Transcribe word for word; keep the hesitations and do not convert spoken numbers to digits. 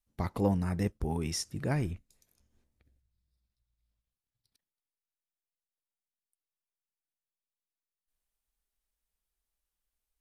Pra clonar depois. Diga aí.